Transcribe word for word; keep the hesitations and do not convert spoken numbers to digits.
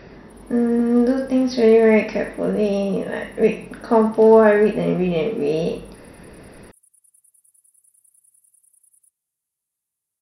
Mm, do things very very carefully, like read compo, I read and read and read.